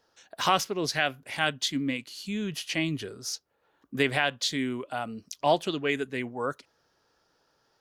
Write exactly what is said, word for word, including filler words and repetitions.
Hospitals have had to make huge changes. They've had to um, alter the way that they work.